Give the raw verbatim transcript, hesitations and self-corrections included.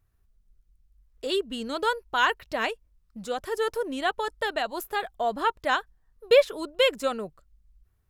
এই বিনোদন পার্কটায় যথাযথ নিরাপত্তা ব্যবস্থার অভাবটা বেশ উদ্বেগজনক।